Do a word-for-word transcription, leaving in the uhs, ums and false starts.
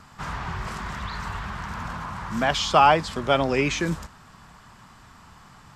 Mesh sides for ventilation.